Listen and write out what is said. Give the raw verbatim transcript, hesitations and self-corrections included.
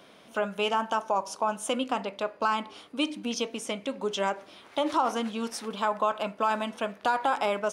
from Vedanta Foxconn semiconductor plant, which B J P sent to Gujarat. ten thousand youths would have got employment from Tata Airbus